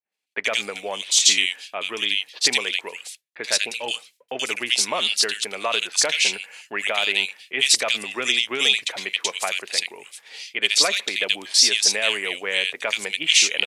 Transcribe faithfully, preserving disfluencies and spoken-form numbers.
the government wants to uh, really stimulate growth. Because I think oh, over the recent months, there's been a lot of discussion regarding, is the government really willing to commit to a five percent growth? It is likely that we'll see a scenario where the government issue an